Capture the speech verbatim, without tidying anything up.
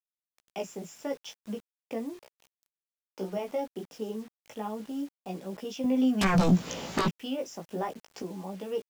As the surge weakened, the weather became cloudy and occasionally windy, with periods of light to moderate